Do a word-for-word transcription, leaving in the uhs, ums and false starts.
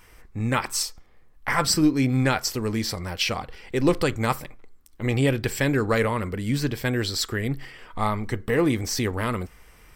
Nuts. Absolutely nuts, the release on that shot. It looked like nothing. I mean, he had a defender right on him, but he used the defender as a screen. Um, could barely even see around him.